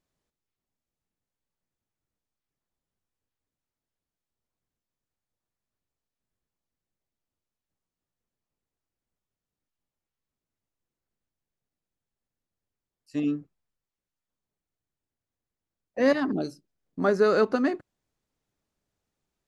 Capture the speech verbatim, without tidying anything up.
Sim. É, mas, mas eu, eu também